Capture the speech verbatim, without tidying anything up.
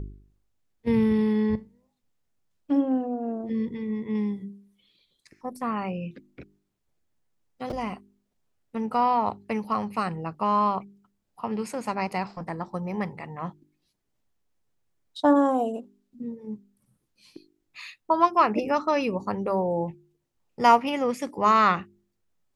อืมอือืมมอืมอืมเข้าใจนั่นแหละมันก็เป็นความฝันแล้วก็ความรู้สึกสบายใจของแต่ละคนไม่เหมือนกันเนาะใช่อืมเพราะเมื่อก่อนพี่ก็เคยอยู่คอนโดแล้วพี่รู้สึกว่า